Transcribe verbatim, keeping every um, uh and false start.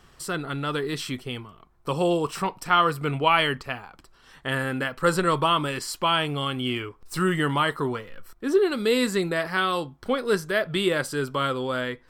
sudden another issue came up. The whole Trump Tower's been wiretapped, and that President Obama is spying on you through your microwave. Isn't it amazing that how pointless that B S is, by the way?